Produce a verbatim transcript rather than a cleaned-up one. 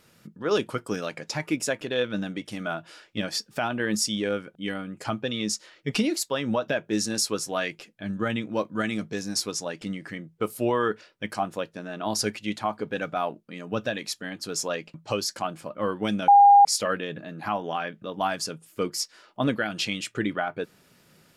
really quickly like a tech executive and then became a, you know, founder and C E O of your own companies. Can you explain what that business was like and running, what running a business was like in Ukraine before the conflict? And then also, could you talk a bit about, you know, what that experience was like post-conflict or when the started and how live the lives of folks on the ground changed pretty rapid?